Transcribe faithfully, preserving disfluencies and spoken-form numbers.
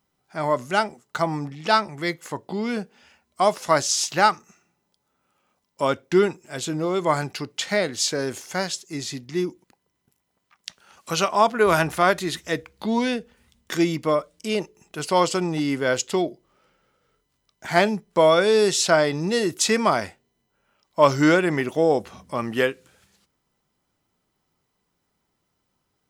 Han var langt, kommet langt væk fra Gud, op fra slam og døn, altså noget, hvor han totalt sad fast i sit liv. Og så oplever han faktisk, at Gud griber ind. Der står sådan i vers to. Han bøjede sig ned til mig og hørte mit råb om hjælp.